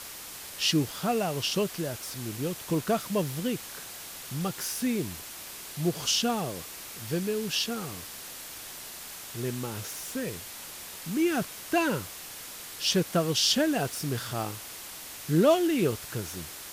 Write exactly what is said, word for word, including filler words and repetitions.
שאוכל להרשות לעצמי להיות כל כך מבריק, מקסים, מוכשר ומאושר. למעשה, מי אתה שתרשה לעצמך לא להיות כזה?